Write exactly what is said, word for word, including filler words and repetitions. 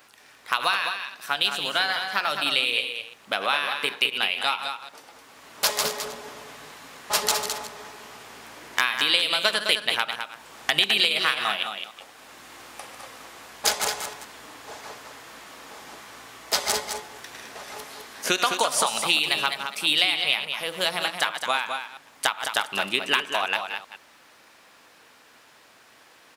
ถามว่าคราวนี้สมมติว่าถ้าเราดีเลย์แบบว่าติดๆหน่อยก็อ่าดีเลย์มันก็จะติดนะครับอันนี้ดีเลย์ห่างหน่อยคือต้องกดสองทีนะครับทีแรกเนี่ยเพื่อให้มันจับว่าจับจับเหมือนยึดหลักก่อนแล้ว